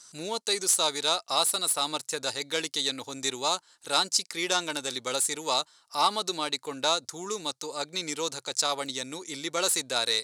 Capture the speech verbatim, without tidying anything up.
ಮೂವತ್ತೈದು ಸಾವಿರ ಆಸನ ಸಾಮರ್ಥ್ಯದ ಹೆಗ್ಗಳಿಕೆಯನ್ನು ಹೊಂದಿರುವ ರಾಂಚಿ ಕ್ರೀಡಾಂಗಣದಲ್ಲಿ ಬಳಸಿರುವ ಆಮದು ಮಾಡಿಕೊಂಡ ಧೂಳು ಮತ್ತು ಅಗ್ನಿ ನಿರೋಧಕ ಚಾವಣಿಯನ್ನು ಇಲ್ಲಿ ಬಳಸಿದ್ದಾರೆ.